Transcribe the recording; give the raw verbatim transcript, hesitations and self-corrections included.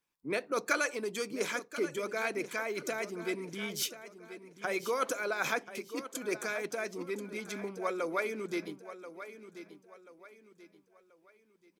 neɗɗo kala ina jogii hakke jogaade kayitaaji ngendiiji hay gooto alaa hakke ittude kayitaaji ngendiiji mum walla waynude ɗi